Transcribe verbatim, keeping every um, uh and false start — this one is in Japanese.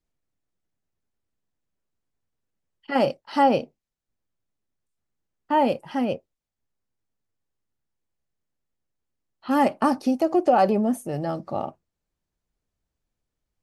はい、はい、はい、はい、はい。あ、聞いたことあります。なんか。